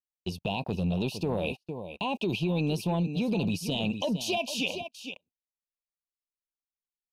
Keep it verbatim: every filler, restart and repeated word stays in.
is back with another story. After hearing this one, you're going to be saying, "Objection!"